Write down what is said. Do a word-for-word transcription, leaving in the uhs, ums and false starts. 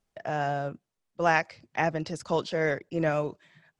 uh, Black Adventist culture, you know,